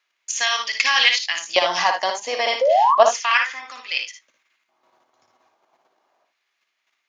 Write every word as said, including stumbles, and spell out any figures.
So the college, as Young had conceived it, was far from complete.